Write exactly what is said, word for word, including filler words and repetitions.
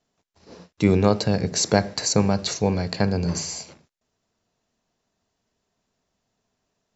Do not expect so much for my kindness.